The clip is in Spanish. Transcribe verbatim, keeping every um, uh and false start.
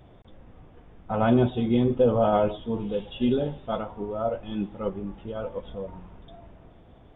Al año siguiente va al sur de Chile para jugar en Provincial Osorno.